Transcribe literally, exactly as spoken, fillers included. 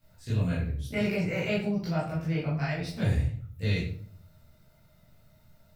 Sillä on merkitystä. Eli ei puhuttu välttämättä viikonpäivistä? Ei, ei.